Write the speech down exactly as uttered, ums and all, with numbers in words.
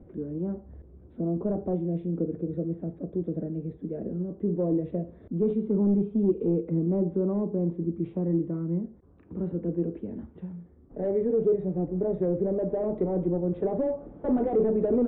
scrivania. Sono ancora a pagina cinque perché mi sono messa a tutto tranne che studiare, non ho più voglia, cioè dieci secondi sì e eh, mezzo no, penso di pisciare l'esame, però sono davvero piena, cioè. Eh, vi giuro che ieri sono stata più brava, sono fino a mezzanotte, ma oggi proprio non ce la fo, però magari capito almeno